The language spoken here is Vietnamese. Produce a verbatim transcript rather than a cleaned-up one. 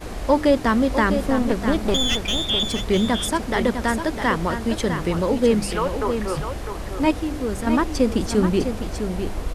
OK tám mươi tám Phương được biết đến trực tuyến đặc sắc đã đập tan tất cả mọi quy chuẩn về mẫu game slot. Ngay khi vừa ra mắt trên thị trường điện